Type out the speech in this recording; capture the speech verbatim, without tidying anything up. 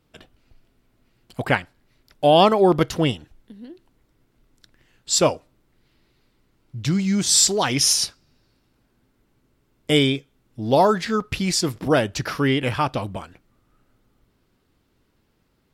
Okay. On or between. Mm-hmm. So, do you slice a larger piece of bread to create a hot dog bun?